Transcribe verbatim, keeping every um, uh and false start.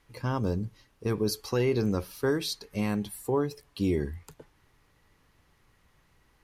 Common, it was played in the first and fourth gear.